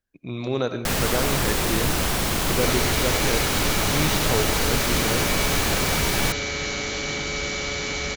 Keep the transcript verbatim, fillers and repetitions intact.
'n Monat in die Vergangenheit gehen, überlege ich, was mir nicht taugt, weißt du, wie ich meine?